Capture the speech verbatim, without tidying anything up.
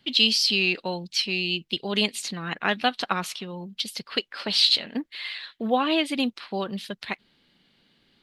Introduce you all to the audience tonight, I'd love to ask you all just a quick question. Why is it important for practitioners